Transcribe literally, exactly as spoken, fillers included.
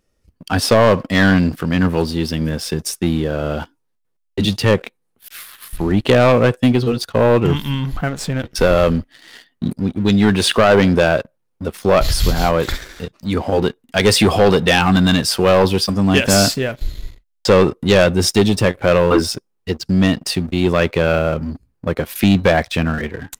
I saw Aaron from Intervals using this. It's the uh, Digitech Freakout, I think is what it's called. Or, I haven't seen it. It's, um, when you were describing that, the flux, how it, it, you hold it, I guess you hold it down and then it swells or something like yes, that. Yeah. So yeah, this Digitech pedal is, it's meant to be like a, like a feedback generator.